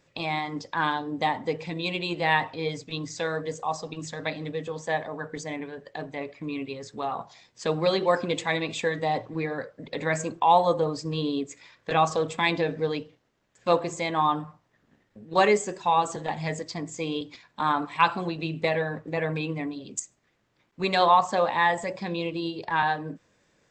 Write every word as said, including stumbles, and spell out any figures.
and um, that the community that is being served is also being served by individuals that are representative of, of the community as well. So really working to try to make sure that we're addressing all of those needs, but also trying to really focus in on what is the cause of that hesitancy, um, how can we be better, better meeting their needs. We know also as a community, um,